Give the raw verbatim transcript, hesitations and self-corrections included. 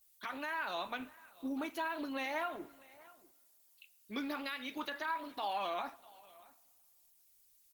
ครั้งหน้าเหรอมันกูไม่จ้างมึงแล้วมึงทำงานอย่างนี้กูจะจ้างมึงต่อเหรอ